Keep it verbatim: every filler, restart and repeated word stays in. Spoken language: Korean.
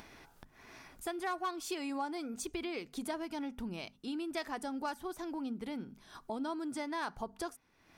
산드라 황 시의원은 십일 일 기자회견을 통해 이민자 가정과 소상공인들은 언어 문제나 법적